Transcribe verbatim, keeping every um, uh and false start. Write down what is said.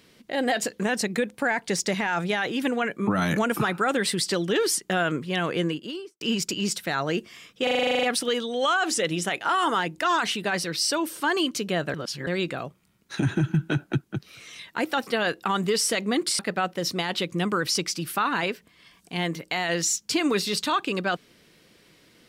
And that's that's a good practice to have. Yeah, even one right. one of my brothers who still lives, um, you know, in the east east East Valley, he absolutely loves it. He's like, "Oh my gosh, you guys are so funny together." There you go. I thought uh, on this segment talk about this magic number of sixty-five, and as Tim was just talking about